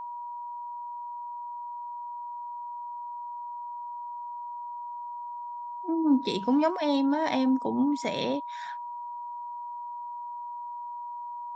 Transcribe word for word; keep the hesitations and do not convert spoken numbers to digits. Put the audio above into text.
Ừ, chị cũng giống em á, em cũng sẽ